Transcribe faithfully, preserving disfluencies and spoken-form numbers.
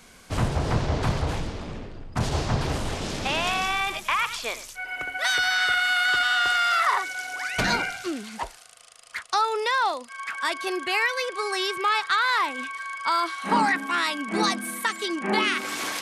And action! Ah! Oh no! I can barely believe my eye! A horrifying, blood-sucking bat!